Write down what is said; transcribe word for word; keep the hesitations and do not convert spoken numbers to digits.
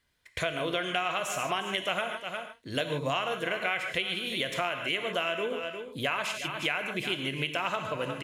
ठ नौदण्डाः सामान्यतः लघुभारदृढकाष्ठैः यथा देवदारु याश् इत्यादिभिः निर्मिताः भवन्ति।